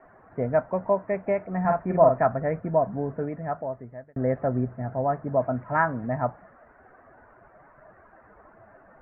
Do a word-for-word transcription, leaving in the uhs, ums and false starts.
เสียงกับก็ก็แก๊กๆนะครับคีย์บอร์ดกลับมาใช้คีย์บอร์ดบลูสวิตช์นะครับปกติใช้เป็นเลสสวิตช์นะครับเพราะว่าคีย์บอร์ดมันพลั่งนะครับ